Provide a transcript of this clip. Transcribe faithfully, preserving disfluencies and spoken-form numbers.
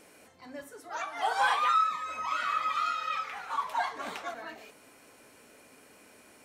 And this is where I oh my God!